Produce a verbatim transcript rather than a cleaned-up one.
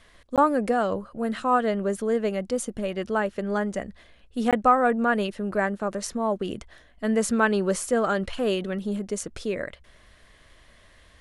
Long ago, when Hawdon was living a dissipated life in London, he had borrowed money from Grandfather Smallweed, and this money was still unpaid when he had disappeared.